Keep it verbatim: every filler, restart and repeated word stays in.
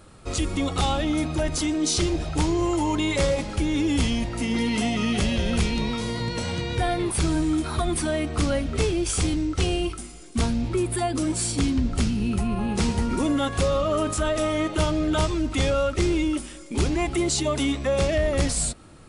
这场爱过真心，有你的记忆。等春风吹过你身边，望你在阮身边。阮若搁再会当揽着你，阮会珍惜你的。